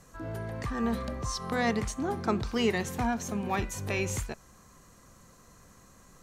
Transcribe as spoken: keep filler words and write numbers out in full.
kind of spread. It's not complete. I still have some white space that